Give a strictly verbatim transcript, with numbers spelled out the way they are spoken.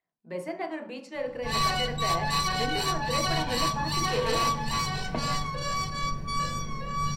பெசன்ட் நகர் பீச்ல இருக்கிற இந்த கட்டடத்தை ரெண்டு மூணு திரைப்படங்கள்ல பார்த்துருக்கேன்.